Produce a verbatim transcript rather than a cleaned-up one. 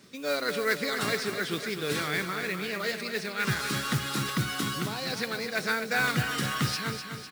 Domingo de resurrección, a ver si resucito yo, ¿eh? Madre mía, vaya fin de semana. Vaya semanita santa. San, san.